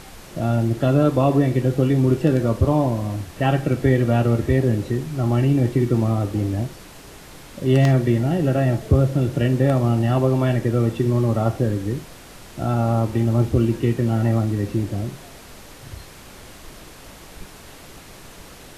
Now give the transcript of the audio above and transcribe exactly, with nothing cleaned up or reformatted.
அந்த கதை பாபு என்கிட்ட சொல்லி முடித்ததுக்கப்புறம் கேரக்டர் பேர் வேறு ஒரு பேர் இருந்துச்சு. நான் மணின்னு வச்சுக்கிட்டுமா அப்படின்னேன். ஏன் அப்படின்னா, இல்லைடா என் பர்சனல் ஃப்ரெண்டு, அவன் ஞாபகமாக எனக்கு ஏதோ வச்சுக்கணுன்னு ஒரு ஆசை இருக்குது அப்படின்ற மாதிரி சொல்லி கேட்டு நானே வாங்கி வச்சுக்கிட்டேன்.